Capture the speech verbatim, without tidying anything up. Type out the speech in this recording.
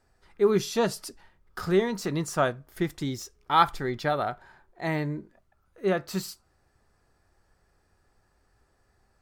It was just clearance and inside fifties after each other. And yeah, just